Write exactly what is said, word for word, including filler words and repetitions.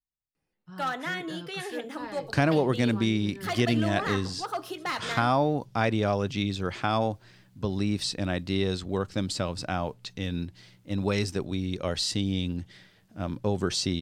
Kind of what we're going to be getting at is how ideologies or how beliefs and ideas work themselves out in in ways that we are seeing um, overseas.